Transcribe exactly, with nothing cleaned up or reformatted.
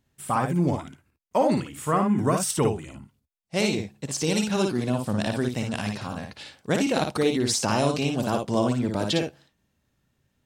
five in one. Only from Rust-Oleum. Hey, it's Danny Pellegrino from Everything Iconic. Ready to upgrade your style game without blowing your budget?